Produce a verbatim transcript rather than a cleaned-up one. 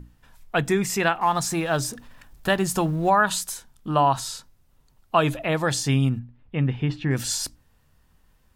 I do see that honestly as that is the worst loss I've ever seen in the history of